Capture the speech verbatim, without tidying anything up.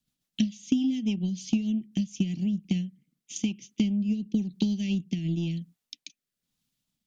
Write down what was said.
Así la devoción hacia Rita se extendió por toda Italia.